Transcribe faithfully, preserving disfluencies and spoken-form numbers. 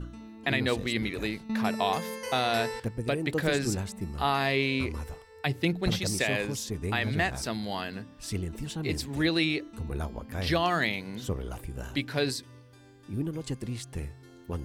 and I know we immediately cut off, uh, but because I, I think when she says, I met someone, it's really jarring because